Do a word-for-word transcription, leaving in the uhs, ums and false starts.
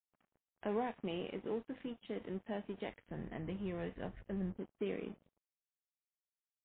Arachne is also featured in Percy Jackson and the Heroes of Olympus series.